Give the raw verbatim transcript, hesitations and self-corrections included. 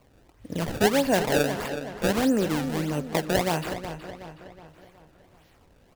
Les seves arrels eren l'origen del poble basc.